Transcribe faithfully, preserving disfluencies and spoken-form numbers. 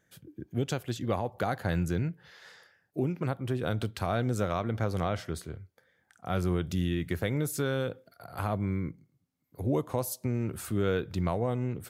wirtschaftlich überhaupt gar keinen Sinn. Und man hat natürlich einen total miserablen Personalschlüssel. Also die Gefängnisse haben hohe Kosten für die Mauern,